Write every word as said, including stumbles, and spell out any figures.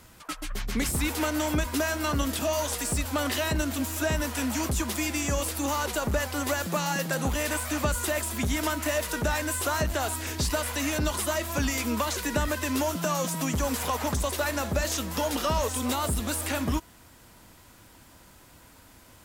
Mich sieht man nur mit Männern und Host. Dich sieht man rennend und flennend in YouTube-Videos. Du harter Battle-Rapper, Alter. Du redest über Sex wie jemand Hälfte deines Alters. Ich lass dir hier noch Seife liegen, wasch dir damit den Mund aus. Du Jungfrau, guckst aus deiner Wäsche dumm raus. Du Nase, bist kein Blut.